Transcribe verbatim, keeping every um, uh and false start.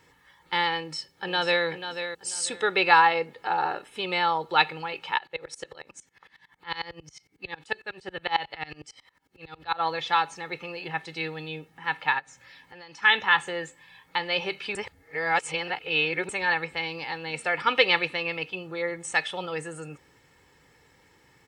and another another super big-eyed uh, female black and white cat. They were siblings. And, you know, took them to the vet and, you know, got all their shots and everything that you have to do when you have cats. And then time passes, and they hit puberty, or saying the age, or on everything, and they start humping everything and making weird sexual noises and